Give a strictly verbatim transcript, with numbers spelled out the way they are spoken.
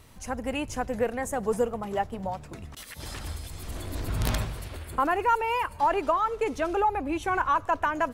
छत गिरी, छत गिरने से बुजुर्ग महिला की मौत हुई। अमेरिका में ओरेगॉन के जंगलों में भीषण आग का तांडव